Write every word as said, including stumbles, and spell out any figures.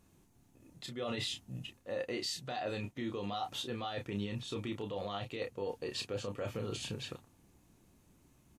to be honest, it's better than Google Maps in my opinion. Some people don't like it, but it's personal preference.